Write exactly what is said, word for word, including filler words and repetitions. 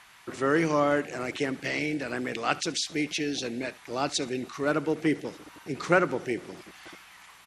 Very hard, and I campaigned, and I made lots of speeches and met lots of incredible people, incredible people.